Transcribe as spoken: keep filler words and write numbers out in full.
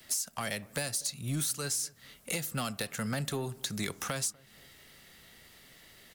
are at best useless, if not detrimental, to the oppressed.